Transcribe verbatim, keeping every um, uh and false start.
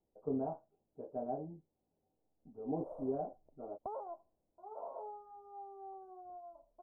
comarque catalane de Montsià dans la